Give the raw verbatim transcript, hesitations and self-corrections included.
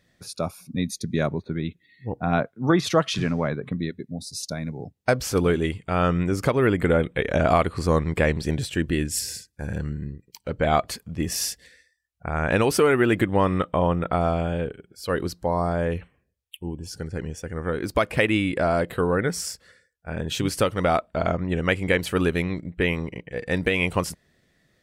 stuff needs to be able to be uh, restructured in a way that can be a bit more sustainable. Absolutely. Um, there's a couple of really good uh, articles on Games Industry Biz um, about this. Uh, and also a really good one on, uh, sorry, it was by, oh, this is going to take me a second. It was by Katie uh, Coronis. And she was talking about, um, you know, making games for a living being and being in constant